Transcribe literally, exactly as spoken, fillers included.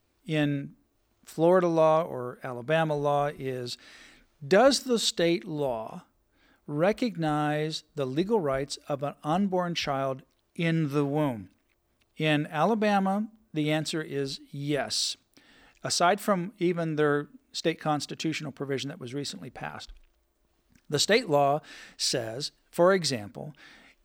in Florida law or Alabama law is, does the state law recognize the legal rights of an unborn child in the womb? In Alabama, the answer is yes, aside from even their state constitutional provision that was recently passed. The state law says, for example,